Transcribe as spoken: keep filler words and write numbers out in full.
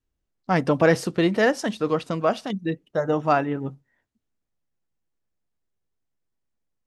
Ah, então parece super interessante. Tô gostando bastante desse Stardew Valley, Lu.